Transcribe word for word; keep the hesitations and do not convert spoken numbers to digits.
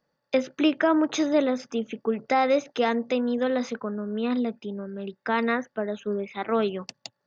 explica muchas de las dificultades que han tenido las economías latinoamericanas para su desarrollo.